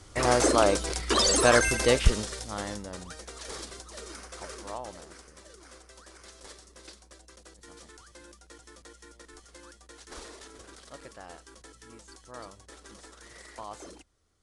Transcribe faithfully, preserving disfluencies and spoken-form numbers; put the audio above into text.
It has like better prediction time than overall. Look at that. He's pro. He's awesome.